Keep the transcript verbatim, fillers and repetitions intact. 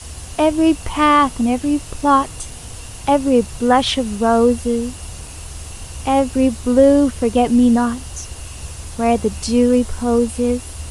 every path and every plot, every blush of roses, every blue forget-me-not, where the dew reposes,